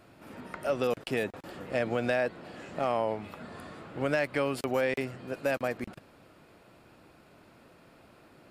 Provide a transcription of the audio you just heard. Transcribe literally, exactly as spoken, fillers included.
a little kid, and when that um, when that goes away, that, that might be